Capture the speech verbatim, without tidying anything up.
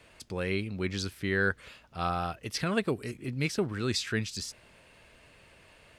display in Wages of Fear. Uh, it's kind of like a, it, it makes a really strange dis-